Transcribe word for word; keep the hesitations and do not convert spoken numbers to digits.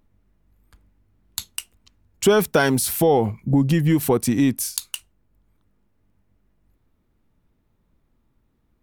twelve times four go give you forty-eight.